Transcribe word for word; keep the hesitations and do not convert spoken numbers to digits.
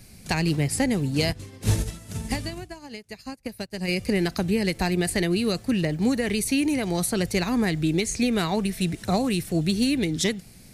تعليم ثانوي. هذا ودعا الاتحاد كافة الهياكل النقابية للتعليم الثانوي وكل المدرسين إلى مواصلة العمل بمثل ما عرفوا به من جد